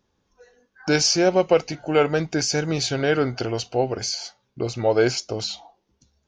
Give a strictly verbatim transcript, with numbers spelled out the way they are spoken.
Deseaba particularmente ser misionero entre los pobres, los modestos.